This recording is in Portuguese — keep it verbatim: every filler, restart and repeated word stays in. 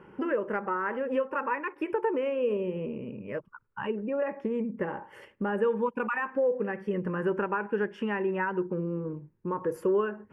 No eu trabalho, e eu trabalho na quinta também. Eu trabalho na quinta. Mas eu vou trabalhar pouco na quinta, mas eu trabalho porque eu já tinha alinhado com uma pessoa.